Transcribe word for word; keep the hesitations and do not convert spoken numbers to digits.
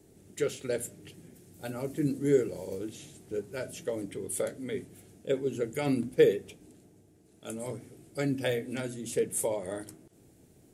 just left, and I didn't realise that that's going to affect me. It was a gun pit, and I went out, and as he said, fire.